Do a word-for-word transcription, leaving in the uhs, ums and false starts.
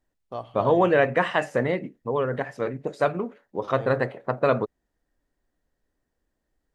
صح، فهو ايوه اللي فاهم. رجعها السنه دي، هو اللي رجعها السنه دي، تحسب له، وخد ايوه. ثلاثه خد ثلاث